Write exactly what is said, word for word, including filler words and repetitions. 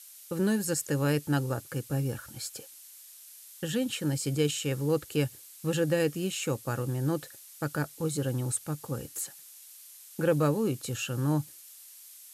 вновь застывает на гладкой поверхности. Женщина, сидящая в лодке, выжидает еще пару минут, пока озеро не успокоится. Гробовую тишину